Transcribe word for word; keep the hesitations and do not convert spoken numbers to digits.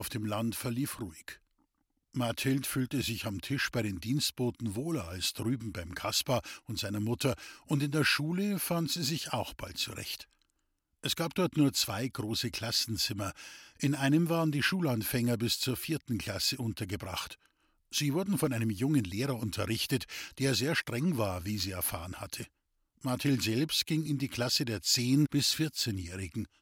auf dem Land verlief ruhig. Marthild fühlte sich am Tisch bei den Dienstboten wohler als drüben beim Kaspar und seiner Mutter, und in der Schule fand sie sich auch bald zurecht. Es gab dort nur zwei große Klassenzimmer. In einem waren die Schulanfänger bis zur vierten Klasse untergebracht. Sie wurden von einem jungen Lehrer unterrichtet, der sehr streng war, wie sie erfahren hatte. Marthild selbst ging in die Klasse der zehn- bis vierzehnjährigen.